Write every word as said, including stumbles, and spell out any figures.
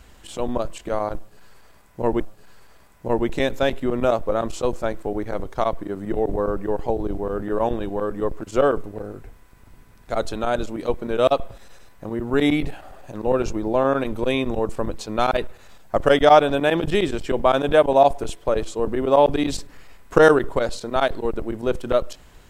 so much, God. Lord, we, Lord, we can't thank you enough, but I'm so thankful we have a copy of your word, your holy word, your only word, your preserved word. God, tonight as we open it up and we read, and Lord, as we learn and glean, Lord, from it tonight, I pray, God, in the name of Jesus, you'll bind the devil off this place. Lord, be with all these prayer requests tonight, Lord, that we've lifted up to